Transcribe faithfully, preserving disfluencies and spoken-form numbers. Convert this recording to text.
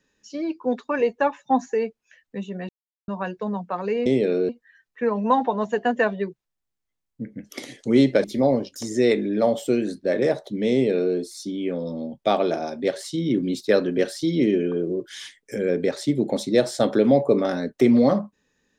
contre l'État français. Mais j'imagine qu'on aura le temps d'en parler et euh... plus longuement pendant cette interview. Oui, effectivement, je disais lanceuse d'alerte, mais euh, si on parle à Bercy, au ministère de Bercy, euh, euh, Bercy vous considère simplement comme un témoin